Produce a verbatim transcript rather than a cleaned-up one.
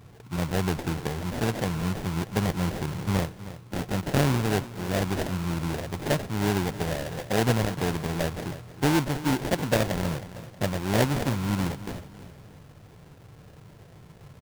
November Tuesday, he said something to Bennett Mason, Nick, in terms of this legacy media, if that's really what they're at, old enough to go to their legacy, it would just be such a bad thing, and the legacy media